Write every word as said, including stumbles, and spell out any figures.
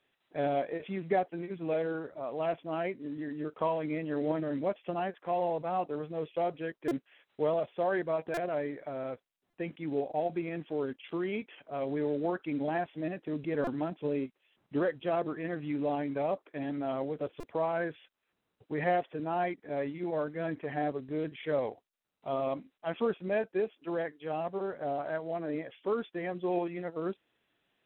Uh, if you've got the newsletter uh, last night, you're, you're calling in, you're wondering, what's tonight's call all about? There was no subject. And, well, sorry about that. I uh, think you will all be in for a treat. Uh, we were working last minute to get our monthly direct jobber interview lined up. And uh, with a surprise we have tonight, uh, you are going to have a good show. Um, I first met this direct jobber uh, at one of the first Amsoil University